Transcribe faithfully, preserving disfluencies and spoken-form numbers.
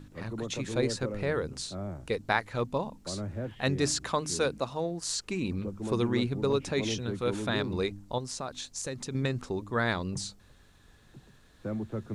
How could she face her parents, get back her box, and disconcert the whole scheme for the rehabilitation of her family on such sentimental grounds?